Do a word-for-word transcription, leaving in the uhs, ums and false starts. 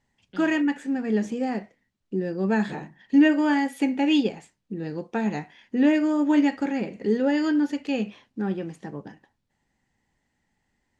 Corre a máxima velocidad, luego baja, luego haz sentadillas, luego para, luego vuelve a correr, luego no sé qué. No, yo me estaba ahogando.